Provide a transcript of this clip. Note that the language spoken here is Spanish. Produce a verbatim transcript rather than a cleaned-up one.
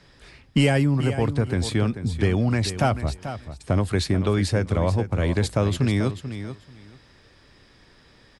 Y hay un reporte, atención, de una estafa. Están ofreciendo visa de trabajo para ir a Estados Unidos.